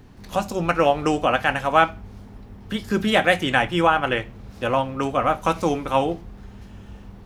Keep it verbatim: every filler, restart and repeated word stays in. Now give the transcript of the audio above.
คอสตูมมาลองดูก่อนแล้วกันนะครับว่าพี่คือพี่อยากได้สีไหนพี่ว่ามาเลยเดี๋ยวลองดูก่อนว่าคอสตูมเขา